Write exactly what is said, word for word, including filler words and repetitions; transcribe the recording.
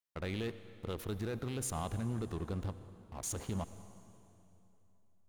കടയിലെ റെഫ്രിജറേറ്ററിലെ സാധനങ്ങളുടെ ദുർഗന്ധം അസഹ്യമാണ്.